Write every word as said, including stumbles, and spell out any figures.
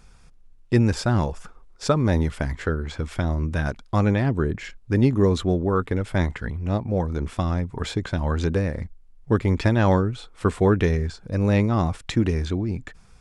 In the South, some manufacturers have found that, on an average, the Negroes will work in a factory not more than five or six hours a day, working ten hours for four days and laying off two days a week.